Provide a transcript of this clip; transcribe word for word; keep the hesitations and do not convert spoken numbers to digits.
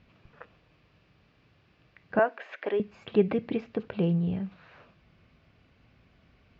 Как скрыть следы преступления?